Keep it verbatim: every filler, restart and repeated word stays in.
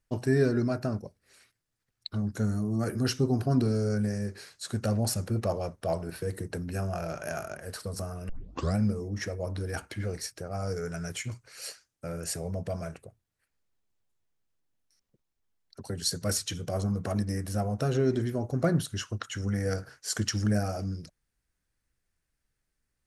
santé euh, le matin, quoi. Donc, euh, ouais, moi, je peux comprendre euh, les- ce que tu avances un peu par, par le fait que tu aimes bien euh, euh, être dans un calme où tu vas avoir de l'air pur, et cetera, euh, la nature. Euh, c'est vraiment pas mal, quoi. Après, je sais pas si tu veux, par exemple, me parler des, des avantages de vivre en campagne, parce que je crois que tu voulais, euh, c'est ce que tu voulais euh,